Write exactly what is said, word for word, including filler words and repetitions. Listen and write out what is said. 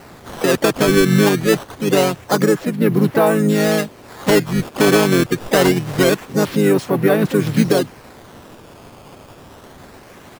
Tata młodzież, która agresywnie, brutalnie chodzi w korony tych starych drzew, znacznie je osłabiając, to już widać.